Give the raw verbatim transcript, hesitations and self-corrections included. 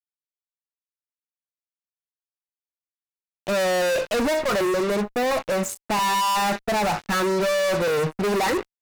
Eh, ella por el momento está trabajando de freelance